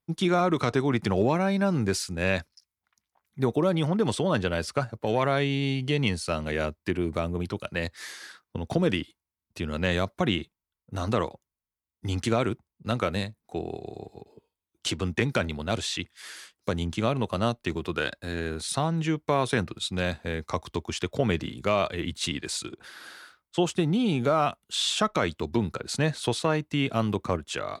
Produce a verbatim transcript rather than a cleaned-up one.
人気があるカテゴリーっていうのはお笑いなんですね。でもこれは日本でもそうなんじゃないですか。やっぱお笑い芸人さんがやってる番組とかね、このコメディっていうのはね、やっぱりなんだろう、人気がある、なんかね、こう気分転換にもなるし、やっぱ人気があるのかなっていうことで、えー、さんじゅっパーセント ですね、えー、獲得してコメディがいちいです。そしてにいが社会と文化ですね。ソサイティ&カルチャー。